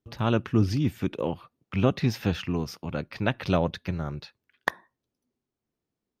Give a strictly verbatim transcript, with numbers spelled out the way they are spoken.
Totaler Plosiv wird auch Glottisverschluss oder Knacklaut genannt.